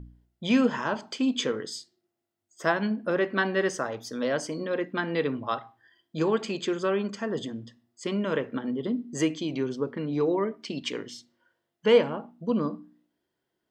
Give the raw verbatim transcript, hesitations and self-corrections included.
You have teachers. Sen öğretmenlere sahipsin veya senin öğretmenlerin var. Your teachers are intelligent. Senin öğretmenlerin zeki diyoruz. Bakın your teachers. Veya bunu